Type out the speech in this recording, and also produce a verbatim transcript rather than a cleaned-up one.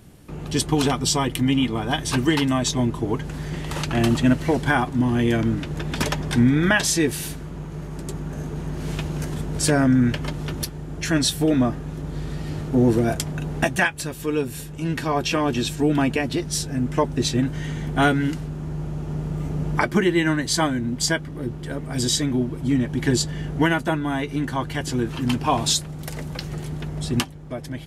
Just pulls out the side conveniently like that. It's a really nice long cord, and I'm going to plop out my um, massive um, transformer or uh, adapter full of in-car chargers for all my gadgets, and plop this in. Um, I put it in on its own, separate uh, as a single unit, because when I've done my in-car kettle in the past, so I'd like to make